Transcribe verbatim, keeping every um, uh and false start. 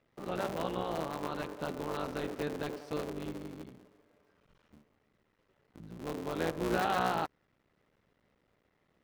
তোরা বলো আমার একটা ঘোড়া যাইতে দেখছো নি? যুবক বলে বুড়া